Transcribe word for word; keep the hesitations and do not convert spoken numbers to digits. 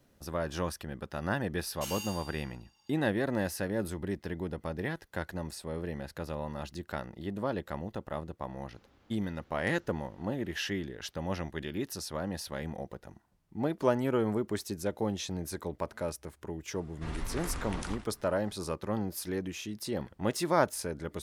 называют жесткими ботанами без свободного времени. И, наверное, совет зубрить три года подряд, как нам в свое время сказал наш декан, едва ли кому-то правда поможет. Именно поэтому мы решили, что можем поделиться с вами своим опытом. Мы планируем выпустить законченный цикл подкастов про учебу в медицинском и постараемся затронуть следующие темы. Мотивация для поступления